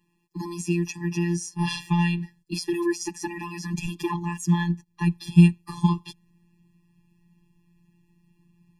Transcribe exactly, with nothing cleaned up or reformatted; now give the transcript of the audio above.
Let me see your charges. Ugh, fine. You spent over six hundred dollars on takeout last month. I can't cook.